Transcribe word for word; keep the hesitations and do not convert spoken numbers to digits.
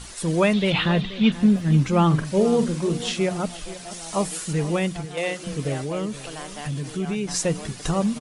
So when they had eaten and drunk all the goods cheer up, off they went again to their work, and the goody said to Tom,